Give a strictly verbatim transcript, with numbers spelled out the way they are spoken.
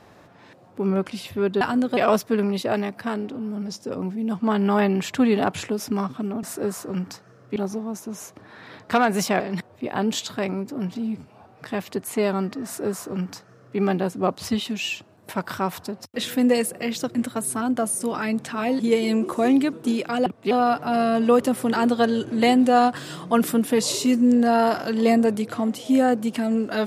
Womöglich würde eine andere Ausbildung nicht anerkannt und man müsste irgendwie nochmal einen neuen Studienabschluss machen, was ist und wieder sowas. Das kann man sich halten, wie anstrengend und wie kräftezehrend es ist und wie man das überhaupt psychisch verkraftet. Ich finde es echt interessant, dass es so einen Teil hier in Köln gibt, die alle äh, Leute von anderen Ländern und von verschiedenen Ländern, die kommt hier, die kann äh,